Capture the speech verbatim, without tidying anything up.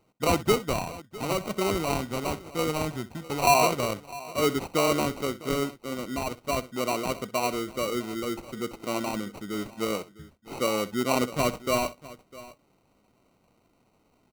The good God. I like to turn on, I like to turn on to people like that. Oh, the turn on to the not a touch that I like about is that is the to the turn on and to the, the, the, do not touch that.